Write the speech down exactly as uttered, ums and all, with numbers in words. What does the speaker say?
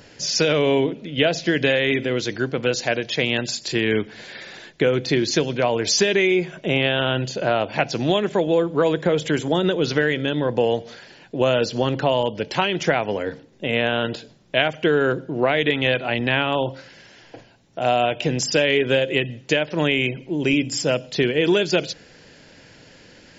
So yesterday, there was a group of us had a chance to go to Silver Dollar City and uh, had some wonderful roller coasters. One that was very memorable was one called the Time Traveler. And after riding it, I now uh, can say that it definitely leads up to, it lives up to